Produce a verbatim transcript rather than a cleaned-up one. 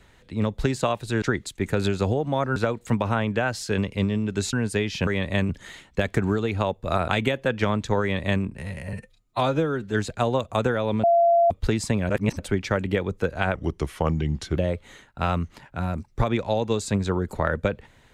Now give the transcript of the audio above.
you know, police officer streets, because there's a whole modern out from behind us and, and into the organization, and, and that could really help. Uh, I get that, John Tory, and, and other there's ele- other elements of policing. I think that's what we tried to get with the uh, with the funding today. Um, um, probably all those things are required, but